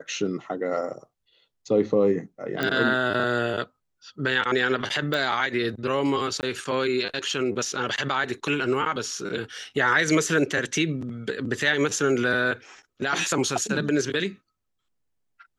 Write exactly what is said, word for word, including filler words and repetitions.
اكشن، حاجه ساي فاي يعني؟ آه يعني انا بحب عادي دراما ساي فاي اكشن، بس انا بحب عادي كل الانواع. بس يعني عايز مثلا ترتيب بتاعي مثلا ل... لاحسن مسلسلات بالنسبه لي.